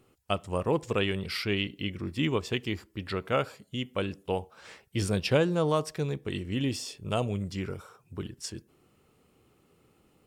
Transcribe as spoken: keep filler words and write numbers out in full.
отворот в районе шеи и груди во всяких пиджаках и пальто. Изначально лацканы появились на мундирах, были цвет.